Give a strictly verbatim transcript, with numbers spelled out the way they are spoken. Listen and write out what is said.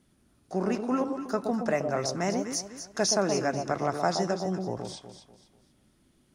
Currículum que comprenga els mèrits que s'al·leguen per la fase de concurs.